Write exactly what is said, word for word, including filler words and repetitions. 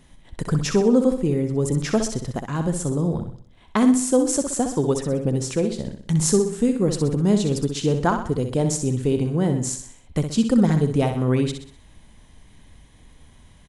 The control of affairs was entrusted to the abbess alone, and so successful was her administration, and so vigorous were the measures which she adopted against the invading Wends, that she commanded the admiration